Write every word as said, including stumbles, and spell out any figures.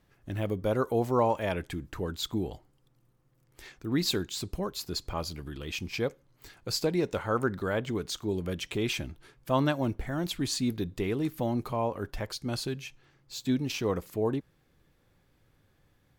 and have a better overall attitude toward school. The research supports this positive relationship. A study at the Harvard Graduate School of Education found that when parents received a daily phone call or text message, students showed a forty